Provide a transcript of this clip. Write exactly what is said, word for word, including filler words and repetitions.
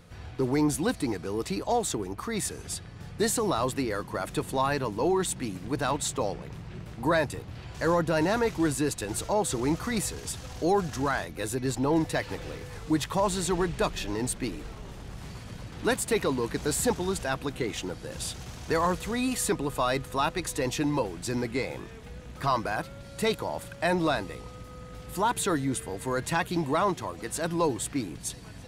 The wing's lifting ability also increases. This allows the aircraft to fly at a lower speed without stalling. Granted, aerodynamic resistance also increases, or drag as it is known technically, which causes a reduction in speed. Let's take a look at the simplest application of this. There are three simplified flap extension modes in the game: combat, takeoff, and landing. Flaps are useful for attacking ground targets at low speeds.